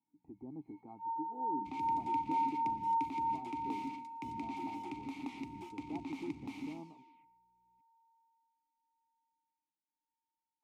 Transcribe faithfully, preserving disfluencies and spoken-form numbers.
to demonstrate God's glory by justifying us by faith and not by our works. So if that's the case, then some